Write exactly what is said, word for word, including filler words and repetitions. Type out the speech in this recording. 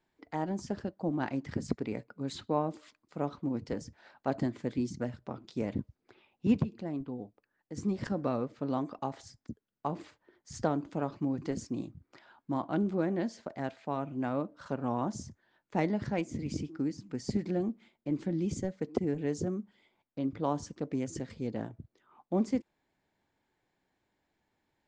ernstige komme uitgespreek oor swaar vragmotors wat in Verriesweg parkeer. Hierdie klein dorp is nie gebou vir lang afst, afstand vragmotors nie, maar inwoners ervaar nou geraas, veiligheidsrisiko's, besoedeling en verliese vir toerisme en plaaslike besighede. Ons het